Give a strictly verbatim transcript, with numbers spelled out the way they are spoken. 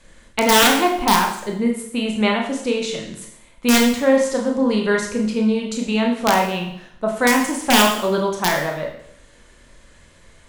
An hour had passed amidst these manifestations. The interest of the believers continued to be unflagging, but Francis felt a little tired of it.